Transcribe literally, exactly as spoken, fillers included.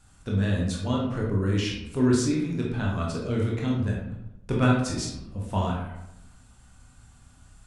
The man's one preparation for receiving the power to overcome them, the baptism of fire.